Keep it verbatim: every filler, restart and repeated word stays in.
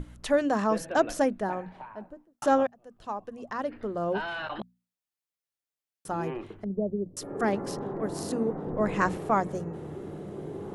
turn the house upside down and put the cellar at the top and the attic below side, and whether it's Frank's or Sue or half farthing.